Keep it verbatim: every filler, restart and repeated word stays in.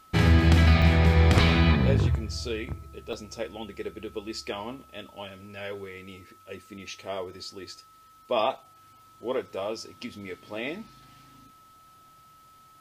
As you can see, it doesn't take long to get a bit of a list going, and I am nowhere near a finished car with this list. But what it does, it gives me a plan.